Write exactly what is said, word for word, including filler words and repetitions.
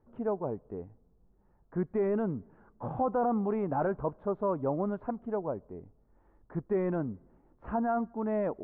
삼키려고 할 때, 그때에는 커다란 물이 나를 덮쳐서 영혼을 삼키려고 할 때, 그때에는 사냥꾼의